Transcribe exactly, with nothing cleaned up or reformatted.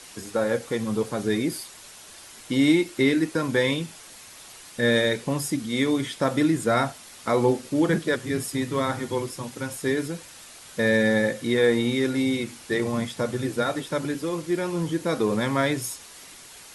da época, ele mandou fazer isso. E ele também é, conseguiu estabilizar a loucura que havia sido a Revolução Francesa. É, e aí ele deu uma estabilizada, estabilizou virando um ditador, né? Mas